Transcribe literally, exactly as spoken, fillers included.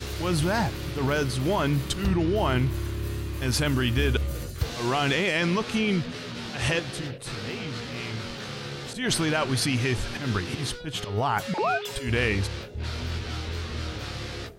was that. The Reds won two to one as Hembree did around eight. And looking ahead to today's game, seriously, that we see Hembree. He's pitched a lot two days.